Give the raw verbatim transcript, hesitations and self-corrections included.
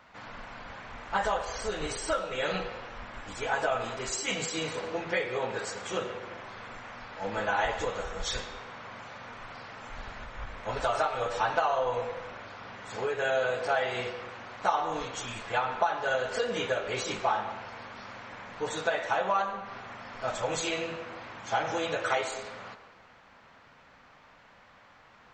按照赐你圣灵，以及按照你的信心所分配给我们的尺寸，我们来做得合适。我们早上有谈到所谓的在大陆举办的真理的培训班，或是在台湾要重新传福音的开始。